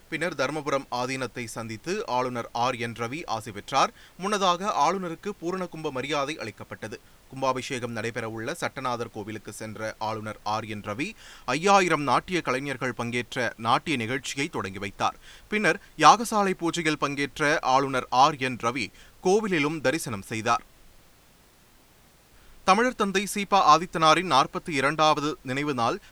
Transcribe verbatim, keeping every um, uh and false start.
பின்னர் தர்மபுரம் ஆதீனத்தை சந்தித்து ஆளுநர் ஆர் என் ரவி ஆசி பெற்றார். முன்னதாக ஆளுநருக்கு பூரணகும்ப மரியாதை அளிக்கப்பட்டது. கும்பாபிஷேகம் நடைபெறவுள்ள சட்டநாதர் கோவிலுக்கு சென்ற ஆளுநர் ஆர் என் ரவி ஐயாயிரம் நாட்டிய கலைஞர்கள் பங்கேற்ற நாட்டிய நிகழ்ச்சியை தொடங்கி வைத்தார். பின்னர் யாகசாலை பூஜையில் பங்கேற்ற ஆளுநர் ஆர் என் ரவி கோவிலிலும் தரிசனம் செய்தார். தமிழர் தந்தை சீபா ஆதித்தனாரின் நாற்பத்தி இரண்டாவது நினைவு நாள்